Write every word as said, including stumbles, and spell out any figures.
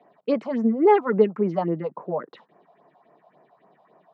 It has never been presented at court.